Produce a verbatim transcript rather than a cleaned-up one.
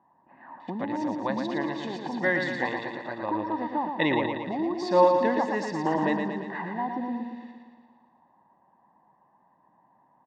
But it's a Western, it's just, it's very strange, I love it. Anyway, so there's this moment